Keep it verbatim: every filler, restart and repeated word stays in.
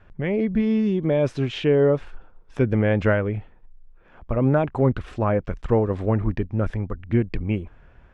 "Maybe, Master Sheriff," said the man dryly, "but I'm not going to fly at the throat of one who did nothing but good to me."